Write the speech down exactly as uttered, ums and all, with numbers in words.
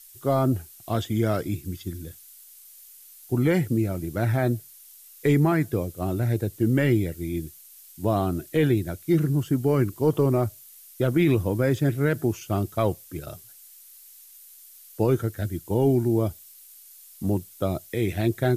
asiaa ihmisille. Kun lehmiä oli vähän, ei maitoakaan lähetetty meijeriin, vaan Elina kirnusi voin kotona ja Vilho vei sen repussaan kauppiaalle. Poika kävi koulua, mutta ei hänkään